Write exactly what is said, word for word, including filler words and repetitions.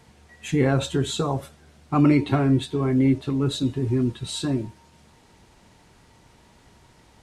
She asked herself, how many times do I need to listen to him to sing?